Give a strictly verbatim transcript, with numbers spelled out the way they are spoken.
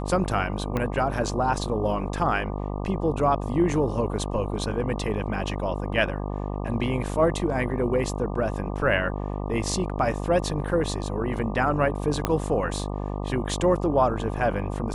Sometimes, when a drought has lasted a long time, people drop the usual hocus-pocus of imitative magic altogether, and being far too angry to waste their breath in prayer, they seek by threats and curses, or even downright physical force, to extort the waters of heaven from the